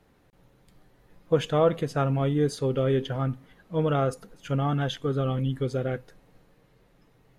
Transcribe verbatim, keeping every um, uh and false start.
هشدار که سرمایهی سودای جهان عمر است چنانش گذرانی گذرد.